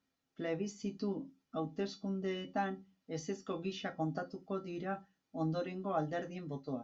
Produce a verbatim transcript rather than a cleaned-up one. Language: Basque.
Plebiszitu hauteskundeetan ezezko gisa kontatuko dira ondorengo alderdien botoak.